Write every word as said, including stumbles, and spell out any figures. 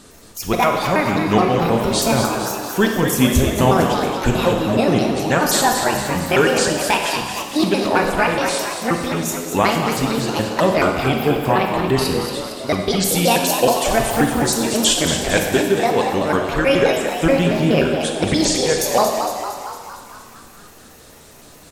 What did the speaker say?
Without helping normal healthy cells, frequency technology could help millions now suffering from various infections, even arthritis, herpes, Lyme disease, and other painful chronic conditions. The B C X Ultra Frequency instrument has been developed over a period of thirty years. The B C X Ultra